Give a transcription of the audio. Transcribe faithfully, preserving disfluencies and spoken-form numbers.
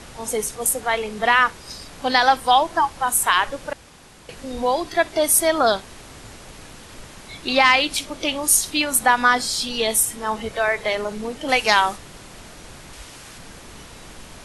não sei se você vai lembrar, quando ela volta ao passado pra com outra tecelã. E aí, tipo, tem uns fios da magia, assim, ao redor dela. Muito legal.